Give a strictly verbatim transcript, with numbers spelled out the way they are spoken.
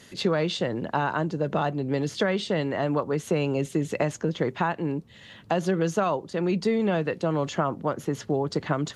situation uh, under the Biden administration, and what we're seeing is this escalatory pattern as a result. And we do know that Donald Trump wants this war to come to